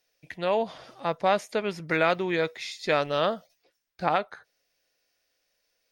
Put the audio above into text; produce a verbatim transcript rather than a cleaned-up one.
Zniknął, a pastor zbladł jak ściana, tak